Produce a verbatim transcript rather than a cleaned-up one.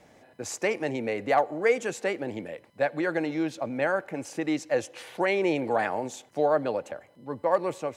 The statement he made, the outrageous statement he made, that we are going to use American cities as training grounds for our military, regardless of